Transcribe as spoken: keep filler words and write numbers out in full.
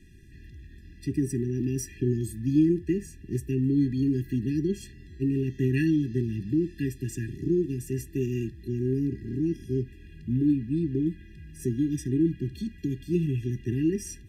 Fíjense nada más, los dientes están muy bien afilados. En el lateral de la boca, estas arrugas, este color rojo muy vivo, se llega a salir un poquito aquí en los laterales.